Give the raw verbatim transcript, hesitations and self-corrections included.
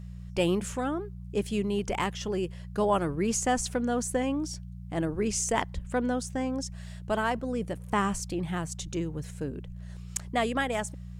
abstained from, if you need to actually go on a recess from those things and a reset from those things. But I believe that fasting has to do with food. Now, you might ask,